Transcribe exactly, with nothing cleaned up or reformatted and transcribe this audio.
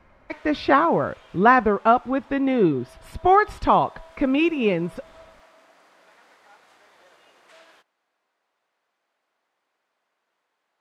Take the shower, lather up with the news, sports talk, comedians,